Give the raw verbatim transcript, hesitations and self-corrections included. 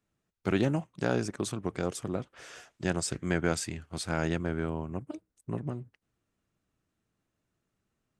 Pero ya no, ya desde que uso el bloqueador solar, ya no sé, me veo así. O sea, ya me veo normal, normal.